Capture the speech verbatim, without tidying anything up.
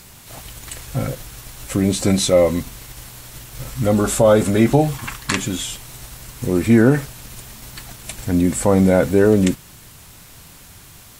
Uh, for instance, um, number five maple, which is over here, and you'd find that there, and you